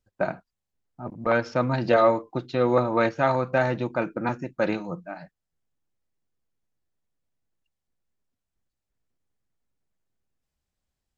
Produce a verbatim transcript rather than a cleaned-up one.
ता- अब समझ जाओ, कुछ वह वैसा होता है जो कल्पना से परे होता है।